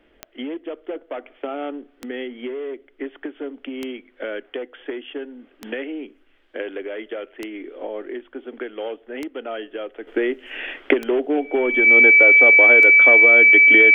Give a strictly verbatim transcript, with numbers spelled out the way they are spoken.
ये जब तक पाकिस्तान में ये इस किस्म की टैक्सेशन नहीं लगाई जाती और इस किस्म के लॉज नहीं बनाए जा सकते कि लोगों को जिन्होंने पैसा बाहर रखा हुआ है डिक्लेयर